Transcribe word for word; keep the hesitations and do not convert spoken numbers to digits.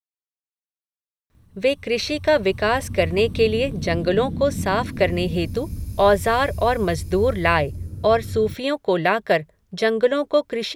वे कृषि का विकास करने के लिए जंगलों को साफ़ करने हेतु, औज़ार और मज़दूर लाए, और सूफ़ियों को लाकर, जंगलों को कृषि